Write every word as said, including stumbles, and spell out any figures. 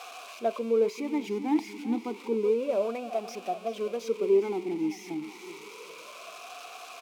L'acumulació d'ajudes no pot conduir a una intensitat d'ajuda superior a la prevista.